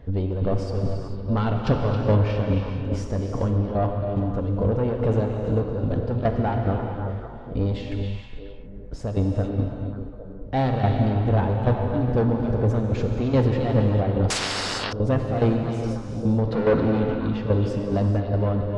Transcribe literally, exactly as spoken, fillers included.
Végleg az, hogy már a csapatban sem tisztelik annyira, mint amikor odaérkezett, löknökben többet látnak, és szerintem erre mind rájött, mint ahogy mondhatok, ez annyira sok tényező, és erre mind rájött. Az ef i motor így is valószínűleg benne van.